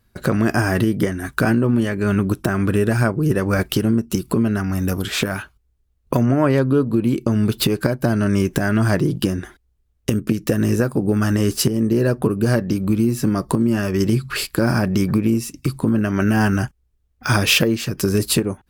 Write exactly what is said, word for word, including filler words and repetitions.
Kamwe ahari igana kandi omuyaga nigutamburira aha bwire bwa kiromita ikumi na mwenda buri shaaha. Omwoyo gwe guri omu bicweka ataano n'etaano hari igana. Empiita neeza kuguma neekyendera kuruga aha digurizi makumi abiri kuhika aha digurizi ikumi na munaana aha shaaha ishatu z'ekiro.